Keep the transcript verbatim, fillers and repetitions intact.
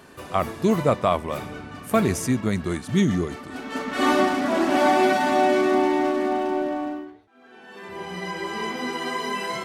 Arthur da Távola, falecido em dois mil e oito.